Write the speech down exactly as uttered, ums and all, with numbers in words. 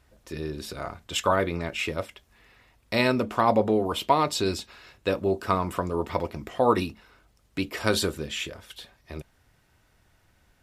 is uh, describing that shift, and the probable responses that will come from the Republican Party because of this shift. And